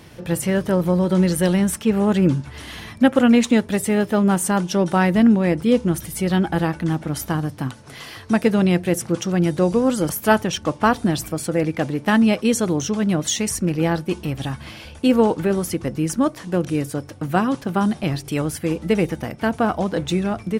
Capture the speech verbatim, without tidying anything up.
Председател Володомир Зеленски во Рим. На поранешниот председател на САД Џо Бајден му е дијагностициран рак на простатата. Македонија е пред склучување договор за стратешко партнерство со Велика Британија и задолжување од шест милиарди евра. И во велосипедизмот, белгиецот Воут ван Ерт ја освои деветата етапа од Giro